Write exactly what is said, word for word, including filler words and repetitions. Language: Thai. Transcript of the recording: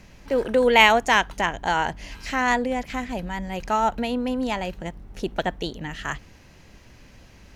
ดูดูแล้วจากจากเอ่อค่าเลือดค่าไขมันอะไรก็ไม่ไม่มีอะไรปกผิดปกตินะคะ